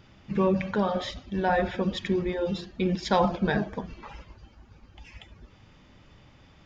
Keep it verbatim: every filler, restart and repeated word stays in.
Broadcast live from studios in South Melbourne.